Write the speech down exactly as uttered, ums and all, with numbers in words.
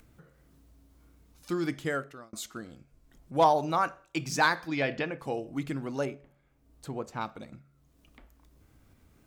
through the character on screen. While not exactly identical, we can relate to what's happening.